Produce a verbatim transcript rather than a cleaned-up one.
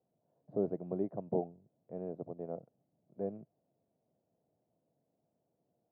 So it's like a Malay kampung and then there's a pontianak. Then